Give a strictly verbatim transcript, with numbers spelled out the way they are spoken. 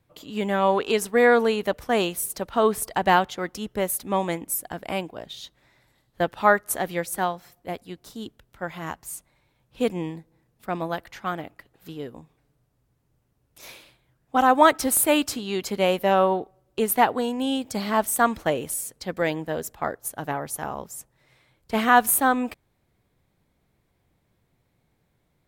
you know, is rarely the place to post about your deepest moments of anguish, the parts of yourself that you keep, perhaps, hidden from electronic view. What I want to say to you today, though, is that we need to have some place to bring those parts of ourselves, to have some